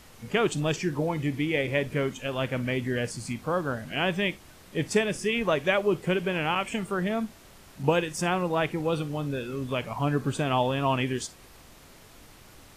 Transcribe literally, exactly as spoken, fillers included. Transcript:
coach unless you're going to be a head coach at like a major S E C program. And I think if Tennessee, like that would could have been an option for him, but it sounded like it wasn't one that it was like one hundred percent all in on either